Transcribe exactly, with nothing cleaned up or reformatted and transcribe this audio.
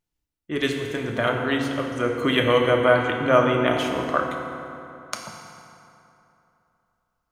It is within the boundaries of the Cuyahoga Valley National Park.